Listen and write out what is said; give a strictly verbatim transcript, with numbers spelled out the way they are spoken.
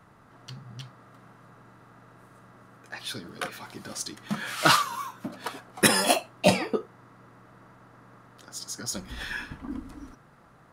Actually, really fucking dusty. That's disgusting.